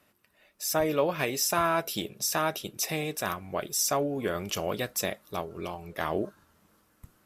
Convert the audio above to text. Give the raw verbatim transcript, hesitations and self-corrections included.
細佬喺沙田沙田車站圍收養左一隻流浪狗